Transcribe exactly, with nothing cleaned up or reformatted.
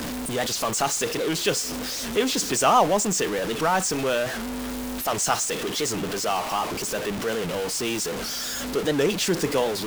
yeah, just fantastic. And it was just, it was just bizarre, wasn't it, really? Brighton were fantastic, which isn't the bizarre part because they've been brilliant all season. But the nature of the goals